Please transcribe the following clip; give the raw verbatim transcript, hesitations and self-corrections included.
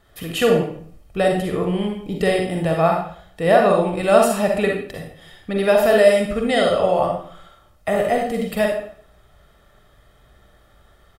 refleksion blandt de unge i dag, end der var, da jeg var ung, eller også har jeg glemt det. Men i hvert fald er jeg imponeret over alt det, de kan.